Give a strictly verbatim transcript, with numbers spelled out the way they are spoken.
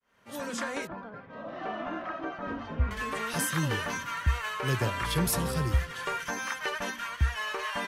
حصريا لدى شمس الخليج.